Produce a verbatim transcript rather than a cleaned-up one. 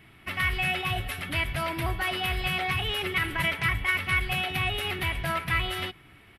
मैं तो मोबाइल